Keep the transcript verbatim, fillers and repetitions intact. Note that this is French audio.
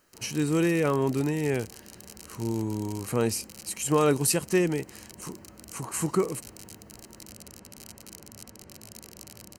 Je suis désolé, à un moment donné, euh, faut... Enfin, excuse-moi la grossièreté, mais faut... Faut, faut que...